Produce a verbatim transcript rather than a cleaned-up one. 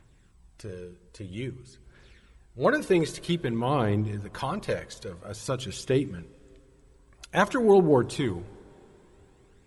to to use. One of the things to keep in mind is the context of a, such a statement. After World War Two,